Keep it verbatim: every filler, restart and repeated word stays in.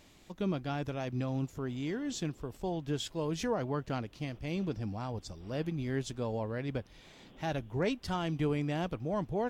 Welcome, a guy that I've known for years, and for full disclosure, I worked on a campaign with him. Wow, it's eleven years ago already, but had a great time doing that. But more importantly,